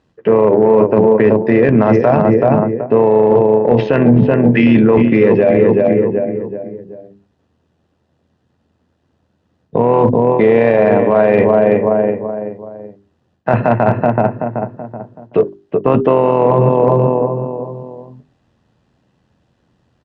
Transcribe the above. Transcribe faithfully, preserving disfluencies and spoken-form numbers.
तो वो तो वो भेजती है नासा, तो ऑप्शन डी लॉक किया जाएगा। ओके भाई भाई भाई भाई तो तो तो